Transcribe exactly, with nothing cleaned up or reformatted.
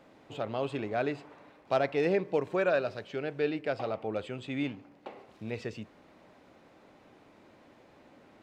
armados ilegales para que dejen por fuera de las acciones bélicas a la población civil. Necesitamos